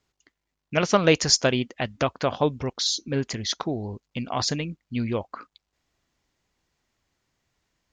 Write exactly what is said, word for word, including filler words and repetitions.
Nelson later studied at Doctor Holbrook's Military School in Ossining, New York.